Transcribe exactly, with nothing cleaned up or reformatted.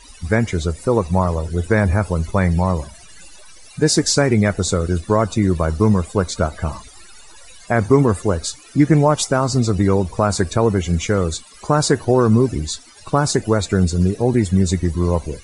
Adventures of Philip Marlowe with Van Heflin playing Marlowe. This exciting episode is brought to you by Boomer Flix dot com. At Boomer Flix, you can watch thousands of the old classic television shows, classic horror movies, classic westerns and the oldies music you grew up with.